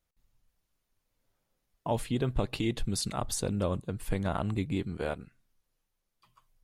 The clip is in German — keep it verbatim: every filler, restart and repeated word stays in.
Auf jedem Paket müssen Absender und Empfänger angegeben werden.